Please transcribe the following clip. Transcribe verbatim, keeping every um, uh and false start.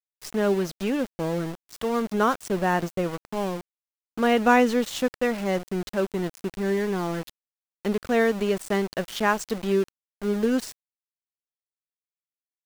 Snow was beautiful, and storms not so bad as they were called. My advisers shook their heads in token of superior knowledge, and declared the ascent of Shasta Butte and Loose